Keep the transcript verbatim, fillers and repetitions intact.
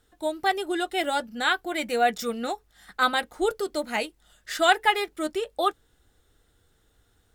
কোম্পানিগুলোকে রদ না করে দেওয়ার জন্য আমার খুড়তুতো ভাই সরকারের প্রতি ওর